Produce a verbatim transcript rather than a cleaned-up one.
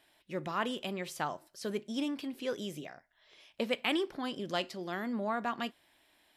your body, and yourself so that eating can feel easier. If at any point you'd like to learn more about my